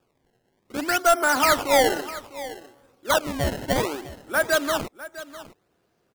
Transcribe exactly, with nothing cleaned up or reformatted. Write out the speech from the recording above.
Remember my household. Let me not pray. Let them not. Let them not.